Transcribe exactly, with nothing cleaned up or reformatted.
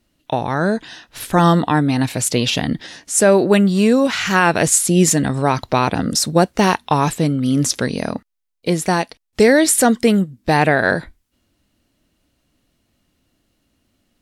are from our manifestation. So when you have a season of rock bottoms, what that often means for you is that there is something better